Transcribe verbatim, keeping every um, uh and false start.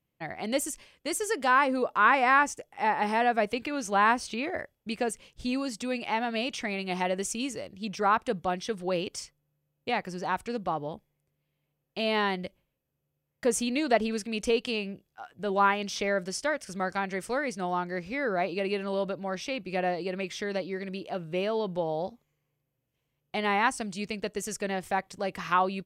And this is this is a guy who I asked ahead of, I think it was last year, because he was doing M M A training ahead of the season. He dropped a bunch of weight. Yeah, because it was after the bubble. And because he knew that he was going to be taking the lion's share of the starts because Marc-Andre Fleury is no longer here, right? You got to get in a little bit more shape. You got to you got to make sure that you're going to be available. And I asked him, do you think that this is going to affect like how you